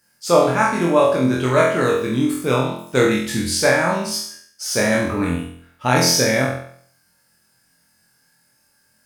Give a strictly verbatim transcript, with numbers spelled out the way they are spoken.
So I'm happy to welcome the director of the new film, thirty-two Sounds, Sam Green. Hi, Sam.